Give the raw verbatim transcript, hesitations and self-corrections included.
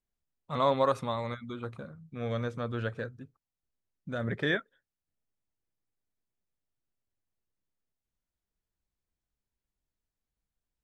انا اول مره اسمع اغنيه دوجا كات، مغنيه اسمها دوجا كات دي. ده امريكيه؟